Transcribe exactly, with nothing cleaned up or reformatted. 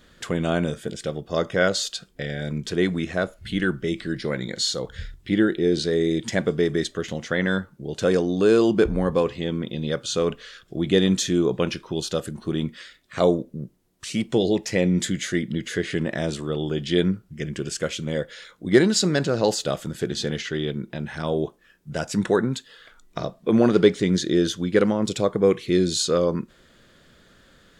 twenty-nine of the Fitness Devil podcast, and today we have Peter Baker joining us. So Peter is a Tampa Bay-based personal trainer. We'll tell you a little bit more about him in the episode, but we get into a bunch of cool stuff, including how people tend to treat nutrition as religion. We get into a discussion there. We get into some mental health stuff in the fitness industry and, and how that's important. Uh, and one of the big things is we get him on to talk about his um,